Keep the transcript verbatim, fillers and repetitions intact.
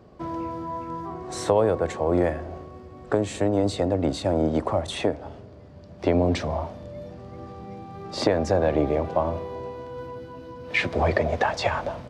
所有的仇怨，跟十年前的李相夷一块儿去了。狄盟主，现在的李莲花是不会跟你打架的。